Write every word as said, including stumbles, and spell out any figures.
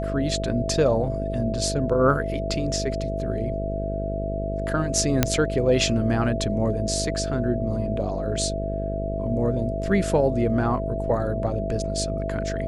increased until, in December eighteen sixty-three, the currency in circulation amounted to more than six hundred million dollars, or more than threefold the amount required by the business of the country.